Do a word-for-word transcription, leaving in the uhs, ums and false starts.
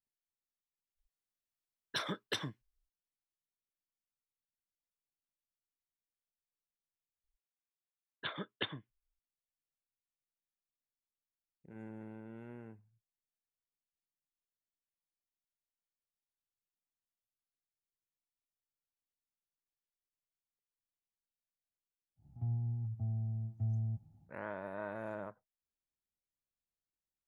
อืม อา